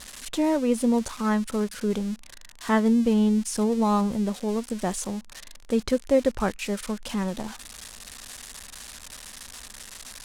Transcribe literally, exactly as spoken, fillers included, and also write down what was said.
After a reasonable time for recruiting, having been so long in the hull of the vessel, they took their departure for Canada.